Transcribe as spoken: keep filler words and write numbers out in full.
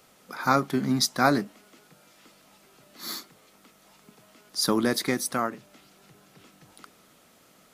how to install it. So let's get started.